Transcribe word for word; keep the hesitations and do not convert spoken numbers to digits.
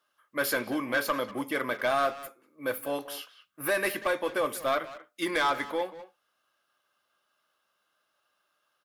Με Σενγκούν μέσα, με Booker, με Kat, με Fox. Δεν έχει πάει ποτέ All Star. Είναι άδικο.